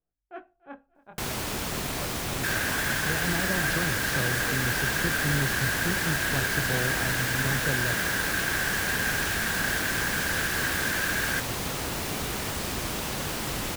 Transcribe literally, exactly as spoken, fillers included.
Yeah, and I don't drink, so the subscription is completely flexible. I have no deadline.